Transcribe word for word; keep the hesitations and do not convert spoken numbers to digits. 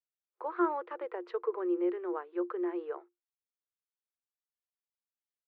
ご飯を食べた直後に寝るのは良くないよ。